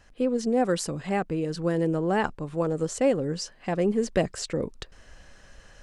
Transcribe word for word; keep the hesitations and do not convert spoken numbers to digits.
He was never so happy as when in the lap of one of the sailors, having his back stroked.